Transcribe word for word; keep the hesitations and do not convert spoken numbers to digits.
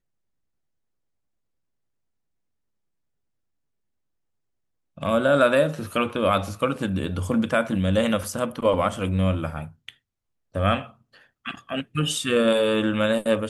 اه لا لا، ده التذكرة بتبقى على تذكرة الد- الدخول بتاعة الملاهي نفسها، بتبقى بعشرة جنيه ولا حاجة. تمام. هنخش آه، الملاهي يا باشا.